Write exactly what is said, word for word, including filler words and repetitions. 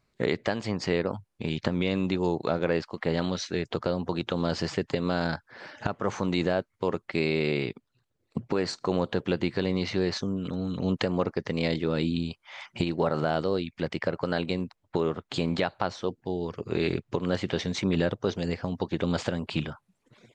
eh, tan sincero. Y también digo, agradezco que hayamos eh, tocado un poquito más este tema a profundidad porque pues como te platicé al inicio, es un, un, un temor que tenía yo ahí y guardado, y platicar con alguien por quien ya pasó por, eh, por una situación similar, pues me deja un poquito más tranquilo.